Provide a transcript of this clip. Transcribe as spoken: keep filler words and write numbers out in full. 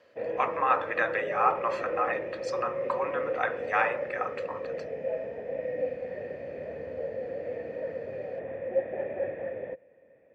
Ottmar hat weder bejaht noch verneint, sondern im Grunde mit einem Jein geantwortet.